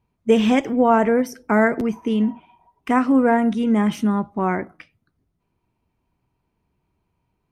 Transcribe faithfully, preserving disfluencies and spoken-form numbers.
The headwaters are within Kahurangi National Park.